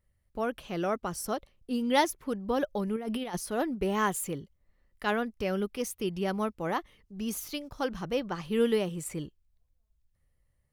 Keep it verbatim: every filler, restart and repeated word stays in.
পৰ খেলৰ পাছত ইংৰাজ ফুটবল অনুৰাগীৰ আচৰণ বেয়া আছিল কাৰণ তেওঁলোকে ষ্টেডিয়ামৰ পৰা বিশৃংখলভাৱে বাহিৰলৈ আহিছিল।